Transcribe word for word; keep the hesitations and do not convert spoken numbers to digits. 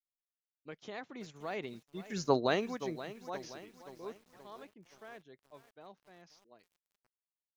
McCafferty's writing features the language and complexity, both comic and tragic, of Belfast's life.